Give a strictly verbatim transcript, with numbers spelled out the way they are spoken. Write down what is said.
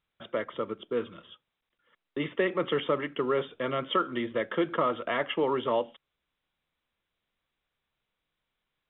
aspects of its business. These statements are subject to risks and uncertainties that could cause actual results